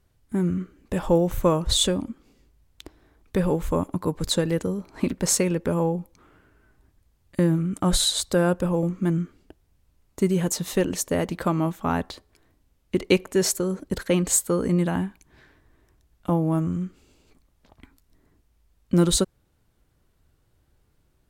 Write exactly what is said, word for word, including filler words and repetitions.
Um, behov for søvn. Behov for at gå på toilettet. Helt basale behov. Um, også større behov, men det de har til fælles, det er, at de kommer fra et, et ægte sted, et rent sted inde i dig. Og um, når du så